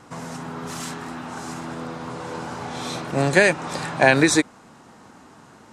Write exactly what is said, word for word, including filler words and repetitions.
Okay, and this